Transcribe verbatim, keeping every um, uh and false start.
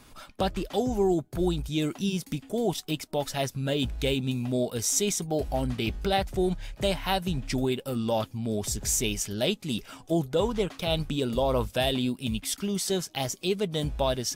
But the overall point here is because Xbox has made gaming more accessible on their platform, they have enjoyed a lot more success lately, although there can be a lot of value in exclusives as evident by the